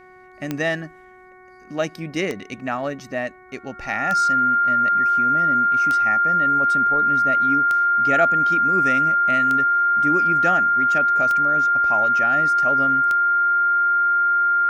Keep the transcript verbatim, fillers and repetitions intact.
And then, like you did, acknowledge that it will pass and, and that you're human and issues happen. And what's important is that you get up and keep moving and do what you've done. Reach out to customers, apologize, tell them